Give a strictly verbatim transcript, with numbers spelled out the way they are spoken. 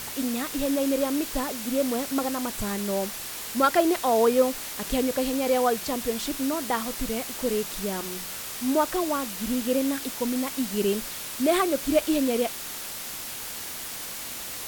inya ihenya-inĩ rĩa mita ngiri ĩmwe magana matano. Mwaka-inĩ o ũyũ akĩhanyũka ihenya rĩa World Championship no ndahotire kũrĩkia. Mwaka wa ngiri igĩrĩ na ikũmi na igĩrĩ nĩ hanyũkire ihenya rĩa